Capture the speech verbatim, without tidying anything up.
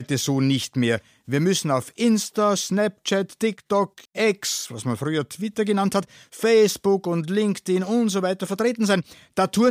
so nicht mehr. Wir müssen auf Insta, Snapchat, TikTok, X, was man früher Twitter genannt hat, Facebook und LinkedIn und so weiter vertreten sein. Da tun